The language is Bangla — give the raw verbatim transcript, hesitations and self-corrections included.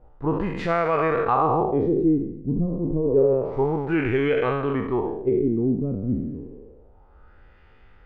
প্রতিচ্ছায়াবাদের আবহ এসেছে কোথাও কোথাও যেমন সমুদ্রের ঢেউয়ে আন্দোলিত একটি নৌকার দৃশ্য।